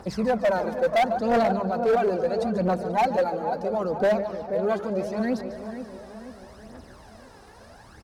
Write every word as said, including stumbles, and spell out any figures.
y sirve para respetar todas las normativas del derecho internacional, de la normativa europea, en unas condiciones